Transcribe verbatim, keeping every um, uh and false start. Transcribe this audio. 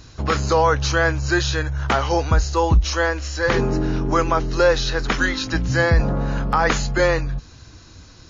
Bizarre transition, I hope my soul transcends where my flesh has reached its end. I spend